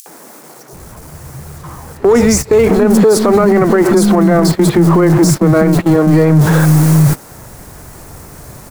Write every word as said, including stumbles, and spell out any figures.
Boise State, Memphis. I'm not going to break this one down too, too quick. It's the nine p m game.